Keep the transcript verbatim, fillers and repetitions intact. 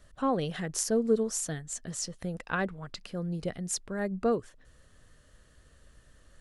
Polly had so little sense as to think I'd want to kill Nita and Sprague both.